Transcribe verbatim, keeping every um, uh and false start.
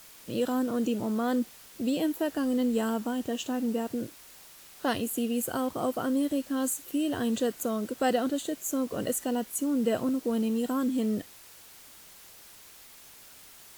im Iran und im Oman wie im vergangenen Jahr weiter steigen werden. Raisi wies auch auf Amerikas Fehleinschätzung bei der Unterstützung und Eskalation der Unruhen im Iran hin.